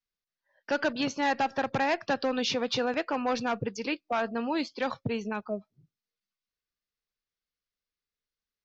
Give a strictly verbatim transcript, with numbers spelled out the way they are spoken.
Как объясняет автор проекта, тонущего человека можно определить по одному из трех признаков.